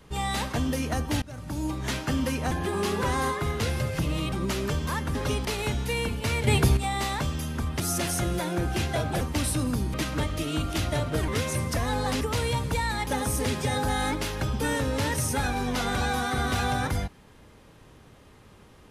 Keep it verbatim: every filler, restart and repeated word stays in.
Andai aku garpu, andai aku rap, hidup aku di piringnya. Bisa senang kita berkusu, nikmati kita bersejalan, goyang jatuh sejalan bersama.